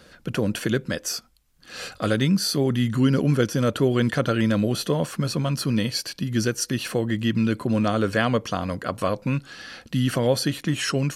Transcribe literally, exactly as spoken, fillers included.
betont Philipp Metz. Allerdings, so die grüne Umweltsenatorin Katharina Moosdorf, müsse man zunächst die gesetzlich vorgegebene kommunale Wärmeplanung abwarten, die voraussichtlich schon